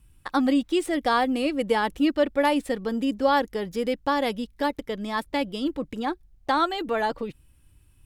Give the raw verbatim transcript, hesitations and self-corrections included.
अमरीकी सरकार ने विद्यार्थियें पर पढ़ाई सरबंधी दुहार कर्जे दे भारै गी घट्ट करने आस्तै गैईं पुट्टियां तां में बड़ा खुश हा।